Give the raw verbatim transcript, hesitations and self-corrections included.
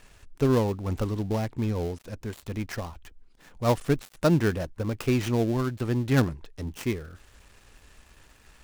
the road went the little black mules at their steady trot, while Fritz thundered at them occasional words of endearment and cheer.